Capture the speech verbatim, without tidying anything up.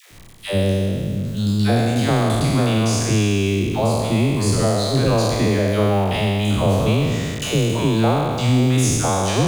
E le chiaramente ospiti questo ospedale spiegano ai miei che è quella di un messaggio